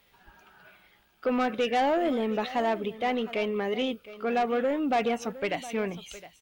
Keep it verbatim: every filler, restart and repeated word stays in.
Como agregado de la embajada británica en Madrid, colaboró en varias operaciones.